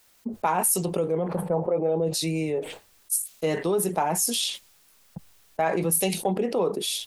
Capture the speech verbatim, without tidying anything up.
passo do programa, porque é um programa de é, doze passos, tá? E você tem que cumprir todos.